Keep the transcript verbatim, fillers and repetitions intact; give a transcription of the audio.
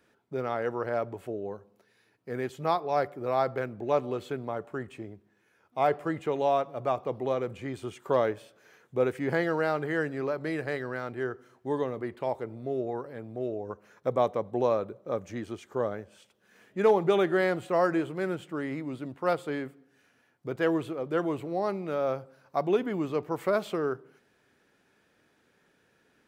than I ever have before. And it's not like that I've been bloodless in my preaching. I preach a lot about the blood of Jesus Christ. But if you hang around here and you let me hang around here, we're going to be talking more and more about the blood of Jesus Christ. You know, when Billy Graham started his ministry, he was impressive. But there was, uh, there was one, uh, I believe he was a professor.